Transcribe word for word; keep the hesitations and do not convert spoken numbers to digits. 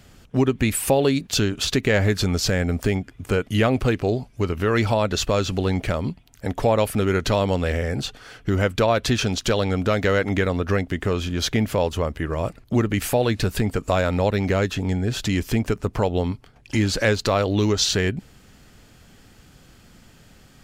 Would it be folly to stick our heads in the sand and think that young people with a very high disposable income and quite often a bit of time on their hands, who have dietitians telling them don't go out and get on the drink because your skin folds won't be right, would it be folly to think that they are not engaging in this? Do you think that the problem is, as Dale Lewis said,